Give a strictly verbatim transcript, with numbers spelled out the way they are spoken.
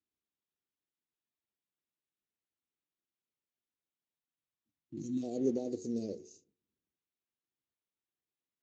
هما قابلوا بعض في النهائي.